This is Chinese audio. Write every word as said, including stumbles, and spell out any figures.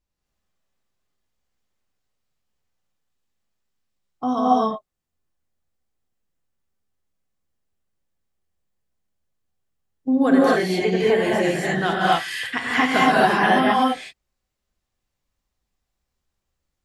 哦，我的天，你这个太危险了，真的，太太可害了。然后